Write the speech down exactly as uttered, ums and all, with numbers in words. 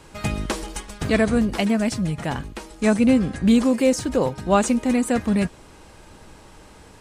여러분 안녕하십니까? 여기는 미국의 수도 워싱턴에서 보내